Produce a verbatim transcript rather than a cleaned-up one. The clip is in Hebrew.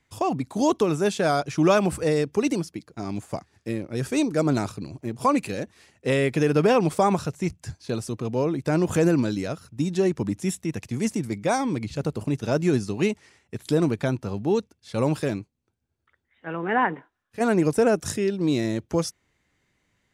חור, ביקרו אותו על זה שה... שהוא לא היה מופ... פוליטי מספיק, המופע. היפים, גם אנחנו. בכל מקרה, כדי לדבר על מופע המחצית של הסופרבול, איתנו חן אלמליח, די-ג'יי, פובליציסטית, אקטיביסטית, וגם מגישת התוכנית רדיו אזורי, אצלנו בכאן תרבות. שלום חן. שלום אלעד. חן, אני רוצה להתחיל מפוסט